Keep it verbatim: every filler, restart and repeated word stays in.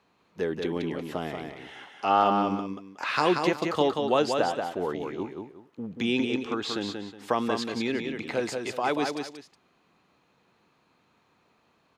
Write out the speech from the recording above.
they're doing your thing. Um, how, how difficult, difficult was that, that for you, you, being a person, person from this community? community? Because, because if I was... If I was